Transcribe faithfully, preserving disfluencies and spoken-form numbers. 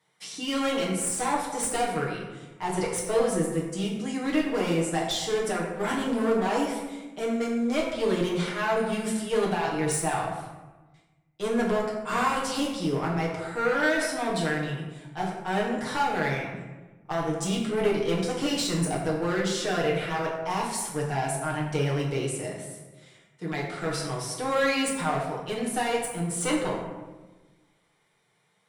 healing and self-discovery as it exposes the deeply rooted ways that shoulds are running your life and manipulating how you feel about yourself. In the book, I take you on my personal journey of uncovering all the deep-rooted implications of the word should and how it F's with us on a daily basis. Through my personal stories, powerful insights, and simple